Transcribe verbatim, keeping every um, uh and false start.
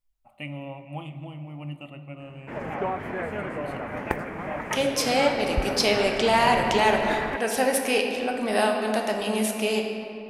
Tengo muy, muy, muy bonitos recuerdos de... Qué chévere, qué chévere, claro, claro. Pero sabes que lo que me he dado cuenta también es que